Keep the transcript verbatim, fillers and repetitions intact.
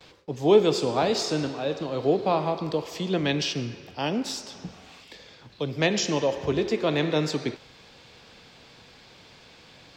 Obwohl wir so reich sind im alten Europa, haben doch viele Menschen Angst. Und Menschen oder auch Politiker nehmen dann so